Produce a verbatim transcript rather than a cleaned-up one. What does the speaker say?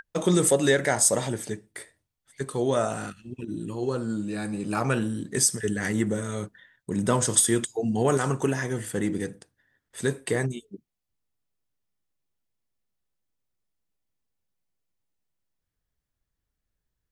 كل الفضل يرجع الصراحة لفليك. فليك هو هو اللي هو ال- يعني اللي عمل اسم للعيبة، واللي اداهم شخصيتهم، هو اللي عمل كل حاجة في الفريق بجد. فليك يعني.